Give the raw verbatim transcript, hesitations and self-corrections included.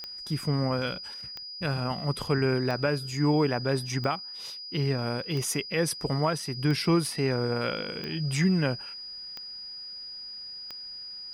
qui font euh, euh, entre le, la base du haut et la base du bas. Et, euh, et ces S, pour moi, c'est deux choses. C'est euh, d'une...